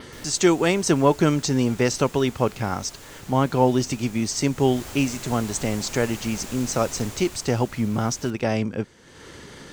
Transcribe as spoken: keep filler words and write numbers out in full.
This is Stuart Weems and welcome to the Investopoly podcast. My goal is to give you simple, easy to understand strategies, insights and tips to help you master the game of